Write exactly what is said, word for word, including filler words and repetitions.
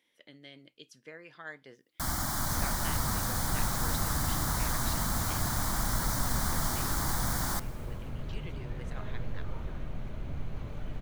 And then it's very hard to stop that and go to that first emotional reaction and listen to what they need you to do without having that moment.